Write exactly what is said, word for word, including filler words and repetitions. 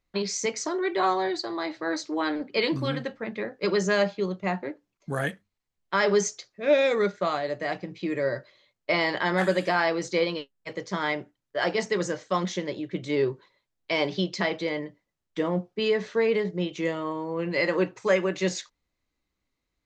six hundred dollars on my first one. It included mm-hmm. the printer. It was a Hewlett Packard. Right. I was terrified of that computer. And I remember the guy I was dating at the time, I guess there was a function that you could do. And he typed in, "Don't be afraid of me, Joan." And it would play with just